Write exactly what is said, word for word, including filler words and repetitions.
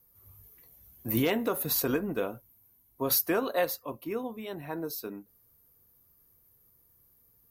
The end of the cylinder was still as Ogilvy and Henderson.